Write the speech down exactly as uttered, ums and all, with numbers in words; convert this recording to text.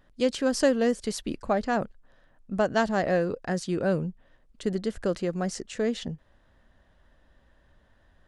Yet you are so loath to speak quite out. But that I owe, as you own, to the difficulty of my situation.